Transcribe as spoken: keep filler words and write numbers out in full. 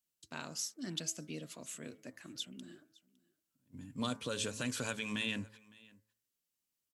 spouse, and just the beautiful fruit that comes from that. My pleasure. Thanks for having me. And